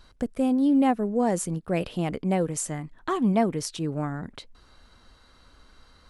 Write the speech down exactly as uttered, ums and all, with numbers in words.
But then you never was any great hand at noticing. I've noticed you weren't.